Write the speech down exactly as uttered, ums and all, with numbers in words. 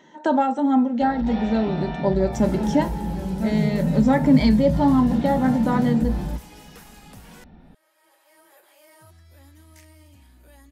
Hatta bazen hamburger de güzel oluyor oluyor tabii ki. Eee, özellikle, hani, evde yapılan hamburger bence daha lezzetli